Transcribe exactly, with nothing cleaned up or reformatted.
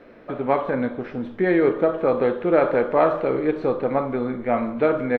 Tad apsaimniekošanas pieejot kapitāla daļu turētāju pārstāvi ieceltam atbildīgām darbinieku